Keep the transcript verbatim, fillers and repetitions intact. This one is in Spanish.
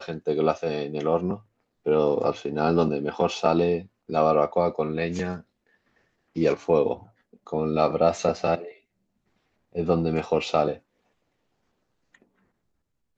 gente que lo hace en el horno, pero al final donde mejor sale la barbacoa con leña y el fuego. Con las brasas ahí es donde mejor sale.